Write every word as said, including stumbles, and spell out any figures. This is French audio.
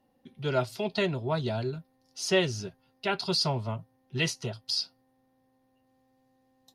de la Fontaine Royale, seize, quatre cent vingt, Lesterps